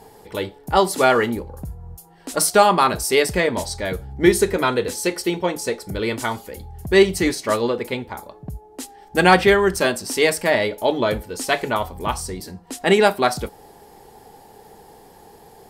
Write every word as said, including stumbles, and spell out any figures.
elsewhere in Europe. A star man at C S K A Moscow, Musa commanded a sixteen point six million pound fee, but he too struggled at the King Power. The Nigerian returned to C S K A on loan for the second half of last season, and he left Leicester